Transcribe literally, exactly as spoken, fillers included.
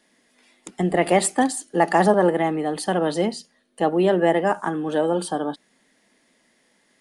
Entre aquestes, la Casa del Gremi dels Cervesers, que avui alberga el Museu dels Cervesers.